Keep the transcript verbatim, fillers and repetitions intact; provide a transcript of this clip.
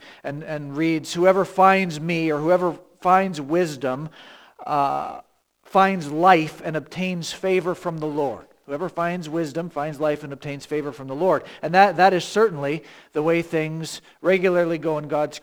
and, and reads, whoever finds me or whoever finds wisdom uh, finds life and obtains favor from the Lord. Whoever finds wisdom finds life and obtains favor from the Lord. And that, that is certainly the way things regularly go in God's